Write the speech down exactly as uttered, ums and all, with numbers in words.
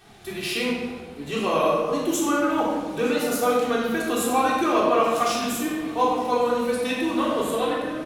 C'est des chiens. Je veux dire, euh, on est tous maintenant. Demain, ça sera eux qui manifestent, on sera avec eux, on va pas leur cracher dessus. Oh, pourquoi vous manifestez et tout? Non, on sera avec eux.